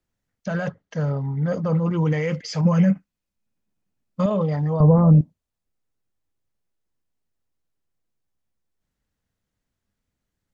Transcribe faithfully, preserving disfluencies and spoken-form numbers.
ثلاث نقدر نقول ولايات بيسموها هنا. اه يعني هو عبارة عن